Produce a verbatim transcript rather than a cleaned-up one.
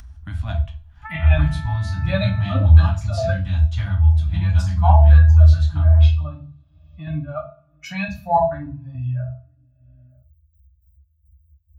Reflect. And principle is that the good man will not consider death terrible to any other good man who wishes to actually end up transforming the uh,